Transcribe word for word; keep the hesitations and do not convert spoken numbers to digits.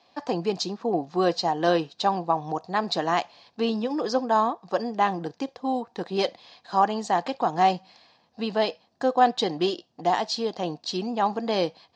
Các thành viên chính phủ vừa trả lời trong vòng một năm trở lại vì những nội dung đó vẫn đang được tiếp thu, thực hiện, khó đánh giá kết quả ngay. Vì vậy, cơ quan chuẩn bị đã chia thành chín nhóm vấn đề